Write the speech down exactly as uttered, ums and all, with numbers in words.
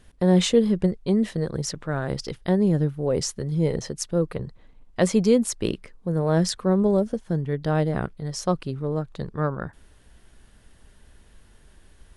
and I should have been infinitely surprised if any other voice than his had spoken, as he did speak when the last grumble of the thunder died out in a sulky, reluctant murmur.